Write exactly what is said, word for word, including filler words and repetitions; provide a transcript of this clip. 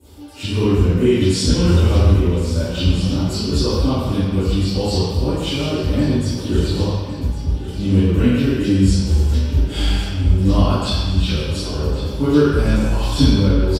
She wrote her pages similar to how he was that she's not super self-confident, but she's also quite shy and insecure as well. Female Ranger is not each other's heart, quiver, and often rebels.